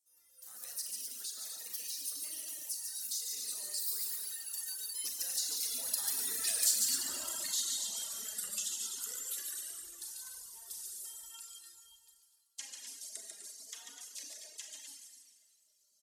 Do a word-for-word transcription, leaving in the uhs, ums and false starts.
Our vets can even prescribe medication for many minutes, and shipping is always free. With Dutch, you'll get more time with your pets. And you're well peace of mind when it comes to the vet care.